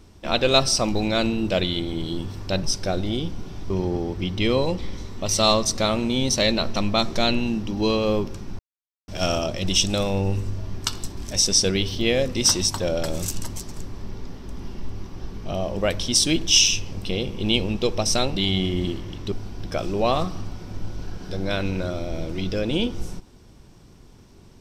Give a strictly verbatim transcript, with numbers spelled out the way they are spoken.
Adalah sambungan dari tadi sekali tu video. Pasal sekarang ni saya nak tambahkan dua uh, additional accessory here. This is the uh, override key switch. Okay, ini untuk pasang di itu dekat luar dengan uh, reader ni.